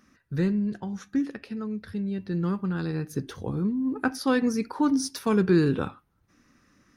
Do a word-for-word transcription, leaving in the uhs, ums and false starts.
Wenn auf Bilderkennung trainierte neuronale Netze träumen, erzeugen sie kunstvolle Bilder.